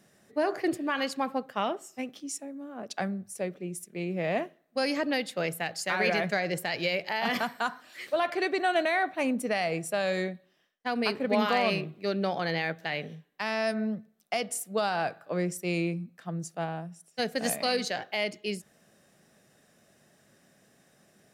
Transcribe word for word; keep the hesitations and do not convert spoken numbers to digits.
Welcome to Manage My Podcast. Thank you so much. I'm so pleased to be here. Well, you had no choice, actually. I, I really know. did throw this at you. Uh, well, I could have been on an aeroplane today, so tell me why you're not on an aeroplane. Um, Ed's work, obviously, comes first. So, for so. disclosure, Ed is